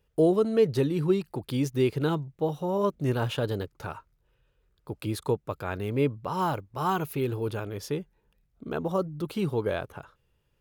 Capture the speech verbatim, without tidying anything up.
Oven में जली हुई कुकीज़ देखना बहुत निराशाजनक था। कुकीज़ को पकाने में बार बार फ़ेल हो जाने से मैं बहुत दुखी हो गया था।